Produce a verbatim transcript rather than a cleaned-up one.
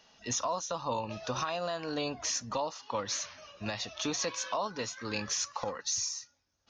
It is also home to Highland Links Golf Course, Massachusetts' oldest links course.